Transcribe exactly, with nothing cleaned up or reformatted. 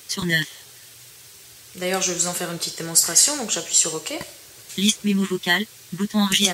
sur neuf. D'ailleurs, je vais vous en faire une petite démonstration, donc j'appuie sur OK. Liste mémo vocale, bouton enregistrement.